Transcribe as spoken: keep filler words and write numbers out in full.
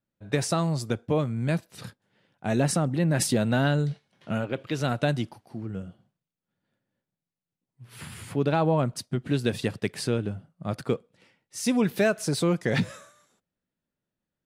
décence de ne pas mettre à l'Assemblée nationale un représentant des coucous, là. Faudrait avoir un petit peu plus de fierté que ça, là. En tout cas, si vous le faites, c'est sûr que